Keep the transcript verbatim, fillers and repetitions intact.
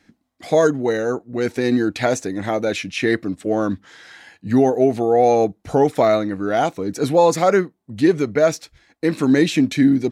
hardware within your testing and how that should shape and form your overall profiling of your athletes, as well as how to give the best information to the